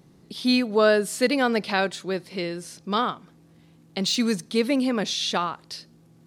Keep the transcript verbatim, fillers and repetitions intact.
he was sitting on the couch with his mom, and she was giving him a shot